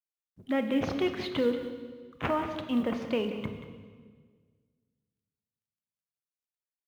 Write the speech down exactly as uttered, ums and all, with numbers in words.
The district stood first in the state.